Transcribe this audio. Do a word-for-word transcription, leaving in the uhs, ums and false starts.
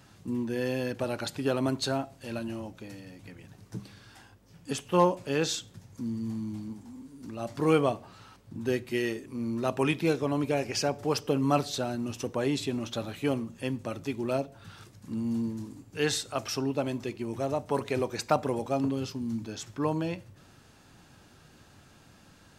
de, para Castilla-La Mancha el año que, que viene. Esto es mmm, la prueba de que mmm, la política económica que se ha puesto en marcha en nuestro país y en nuestra región en particular mmm, es absolutamente equivocada, porque lo que está provocando es un desplome